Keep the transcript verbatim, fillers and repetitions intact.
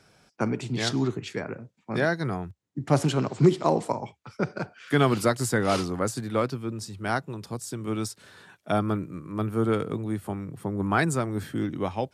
damit ich nicht ja. schluderig werde. Und ja, genau. Die passen schon auf mich auf auch. Genau, aber du sagtest ja gerade so, weißt du, die Leute würden es nicht merken und trotzdem würde es, äh, man, man würde irgendwie vom, vom gemeinsamen Gefühl überhaupt